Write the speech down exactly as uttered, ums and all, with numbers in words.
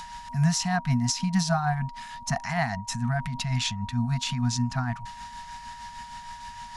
and this happiness he desired to add to the reputation to which he was entitled.